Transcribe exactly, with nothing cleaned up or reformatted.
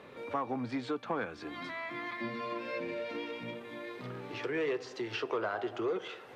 warum sie so teuer sind. Ich rühre jetzt die Schokolade durch.